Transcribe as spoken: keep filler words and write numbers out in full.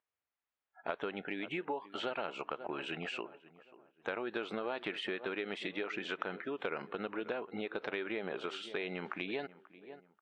А то не приведи Бог заразу какую занесут. Второй дознаватель, все это время сидевший за компьютером, понаблюдав некоторое время за состоянием клиента,